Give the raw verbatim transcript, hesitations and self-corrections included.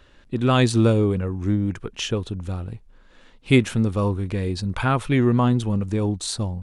It lies low in a rude but sheltered valley, hid from the vulgar gaze, and powerfully reminds one of the old song,